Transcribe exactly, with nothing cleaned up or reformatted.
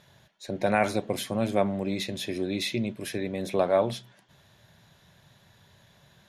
Centenars de persones van morir sense judici ni procediments legals.